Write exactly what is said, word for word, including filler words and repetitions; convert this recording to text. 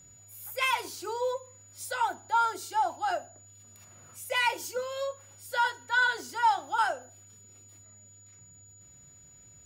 Ces jours sont dangereux. Ces jours sont dangereux.